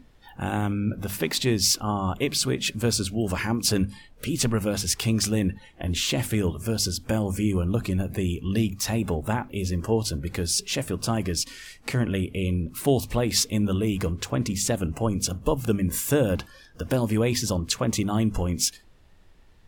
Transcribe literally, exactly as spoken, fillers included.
Um, the fixtures are Ipswich versus Wolverhampton, Peterborough versus Kings Lynn, and Sheffield versus Bellevue. And looking at the league table, that is important because Sheffield Tigers currently in fourth place in the league on twenty-seven points. Above them in third, the Bellevue Aces on twenty-nine points.